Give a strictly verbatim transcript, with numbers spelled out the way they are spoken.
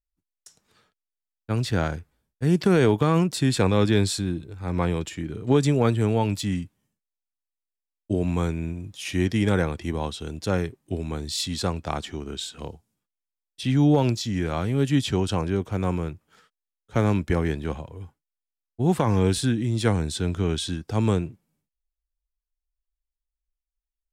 想起来，哎，对，我刚刚其实想到一件事，还蛮有趣的。我已经完全忘记我们学弟那两个体保生在我们系上打球的时候，几乎忘记了啊，因为去球场就看他们看他们表演就好了。我反而是印象很深刻的是，他们